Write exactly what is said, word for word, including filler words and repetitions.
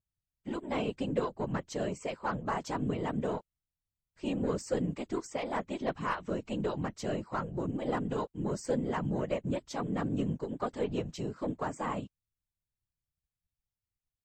Lúc này kinh độ của mặt trời sẽ khoảng ba trăm mười lăm độ. Khi mùa xuân kết thúc sẽ là tiết lập hạ với kinh độ mặt trời khoảng bốn mươi lăm độ. Mùa xuân là mùa đẹp nhất trong năm nhưng cũng có thời điểm chứ không quá dài.